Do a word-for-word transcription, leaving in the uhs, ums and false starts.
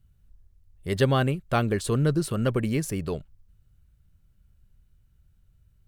எஜமானே தாங்கள் சொன்னது சொன்னபடியே செய்தோம்.